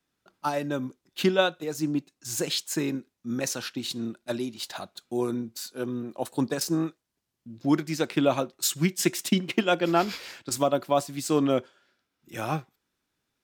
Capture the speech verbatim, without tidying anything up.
einem Killer, der sie mit sechzehn Messerstichen erledigt hat. Und ähm, aufgrund dessen wurde dieser Killer halt Sweet sechzehn Killer genannt. Das war dann quasi wie so eine, ja,